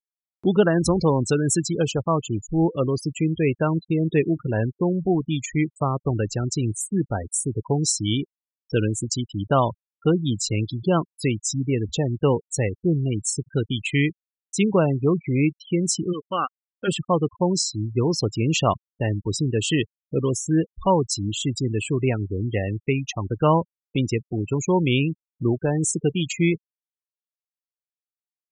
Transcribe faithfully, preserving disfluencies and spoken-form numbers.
乌克兰总统泽连斯基二十号指出，俄罗斯军队当天对乌克兰东部地区发动了将近四百次的空袭。泽连斯基提到，和以前一样，最激烈的战斗在顿内茨克地区。尽管由于天气恶化，二十号的空袭有所减少，但不幸的是，俄罗斯炮击事件的数量仍然非常的高，并且补充说明，卢甘斯克地区